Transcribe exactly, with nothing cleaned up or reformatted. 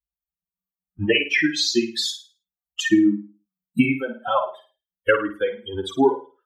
Nature seeks to even out everything in its world.